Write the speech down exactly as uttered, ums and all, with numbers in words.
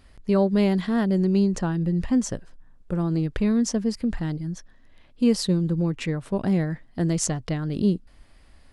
The old man had in the meantime been pensive, but on the appearance of his companions, he assumed a more cheerful air, and they sat down to eat.